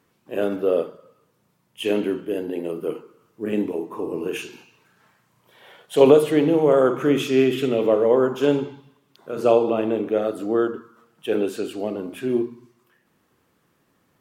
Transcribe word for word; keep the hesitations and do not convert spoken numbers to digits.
and the gender bending of the Rainbow Coalition. So let's renew our appreciation of our origin as outlined in God's Word, Genesis one and two.